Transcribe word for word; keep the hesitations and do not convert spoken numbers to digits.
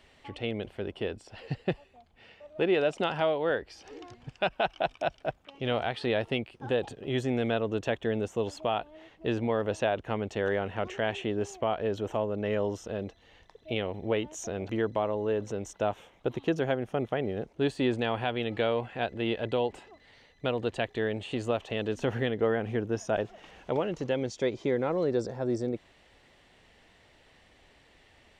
entertainment for the kids. Lydia, that's not how it works. You know, actually, I think that using the metal detector in this little spot is more of a sad commentary on how trashy this spot is with all the nails and, you know, weights and beer bottle lids and stuff. But the kids are having fun finding it. Lucy is now having a go at the adult metal detector, and she's left-handed, so we're going to go around here to this side. I wanted to demonstrate here, not only does it have these indicators,